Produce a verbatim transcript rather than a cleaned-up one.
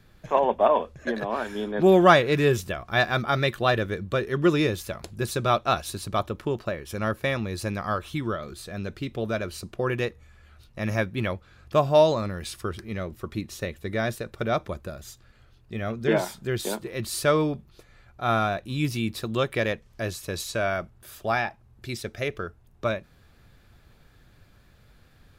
it's all about, you know, I mean. It's... Well, right, it is, though. I, I I make light of it, but it really is, though. This is about us. It's about the pool players and our families and our heroes and the people that have supported it and have, you know, the hall owners, for, you know, for Pete's sake, the guys that put up with us. You know, there's, yeah, there's, yeah. it's so uh, easy to look at it as this uh, flat piece of paper, but